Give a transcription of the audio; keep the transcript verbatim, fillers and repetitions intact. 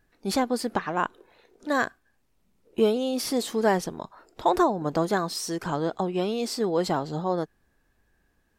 你现在不吃芭乐，那原因是出在什么？通常我们都这样思考的哦，原因是我小时候的